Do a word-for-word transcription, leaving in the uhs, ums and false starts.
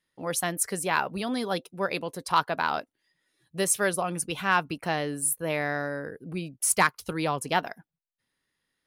more sense. Because, yeah, we only like were able to talk about this for as long as we have because they're we stacked three all together.